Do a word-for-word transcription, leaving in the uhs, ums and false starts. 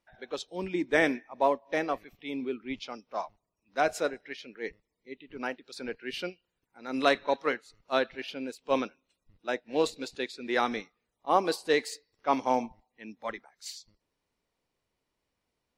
because only then about ten or fifteen will reach on top. That's our attrition rate, eighty to ninety percent attrition. And unlike corporates, our attrition is permanent. Like most mistakes in the army, our mistakes come home in body bags.